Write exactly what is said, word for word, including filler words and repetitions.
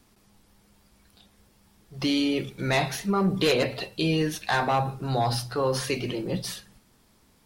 The maximum depth is above Moscow city limits.